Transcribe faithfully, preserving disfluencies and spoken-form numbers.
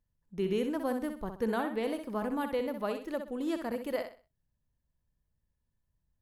திடீர்னு வந்து பத்து நாள் வேலைக்கு வரமாட்டேன்னு வயித்துல புளிய கரைக்கிற.